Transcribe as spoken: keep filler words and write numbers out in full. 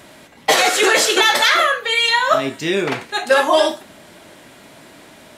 I bet you wish you got that on video. I do. The whole